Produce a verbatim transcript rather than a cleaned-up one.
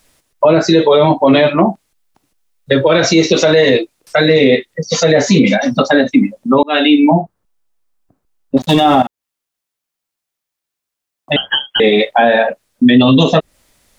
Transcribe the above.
Ahora sí le podemos poner, ¿no? Ahora sí esto sale, sale, esto sale así, mira, esto sale así, mira. Logaritmo es una eh, a, menos dos